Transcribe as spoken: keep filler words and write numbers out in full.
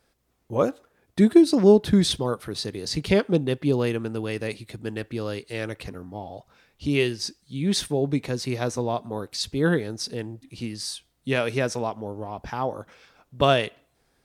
What? Dooku's a little too smart for Sidious. He can't manipulate him in the way that he could manipulate Anakin or Maul. He is useful because he has a lot more experience and he's, you know, he has a lot more raw power. But